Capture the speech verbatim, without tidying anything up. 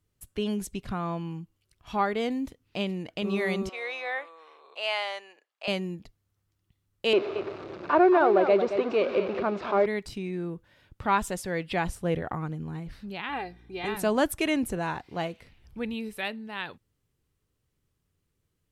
things become hardened in in your interior, and and it, it I don't know, I don't like know, I just like think I it, it becomes harder to process or adjust later on in life. Yeah, yeah. And so let's get into that. Like when you said that,